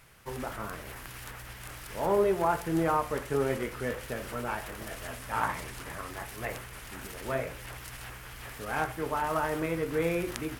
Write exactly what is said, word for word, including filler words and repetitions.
behind. Only watching the opportunity, Chris said, when I could make a dive down that lake to get away. So after a while, I made a great big